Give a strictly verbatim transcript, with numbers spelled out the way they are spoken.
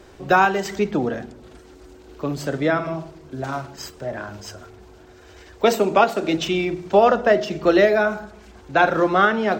Dalle scritture conserviamo la speranza. Questo è un passo che ci porta e ci collega da Romani a